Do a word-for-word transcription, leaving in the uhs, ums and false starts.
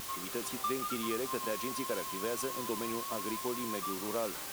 activități de închiriere către agenții care activează în domeniul agricol din mediul rural.